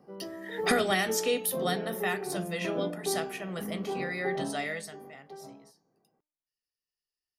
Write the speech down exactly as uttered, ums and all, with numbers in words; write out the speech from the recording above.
Her landscapes blend the facts of visual perception with interior desires and fantasies.